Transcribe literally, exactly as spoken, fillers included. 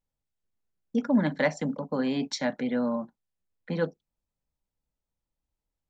Y es como una frase un poco hecha, pero, pero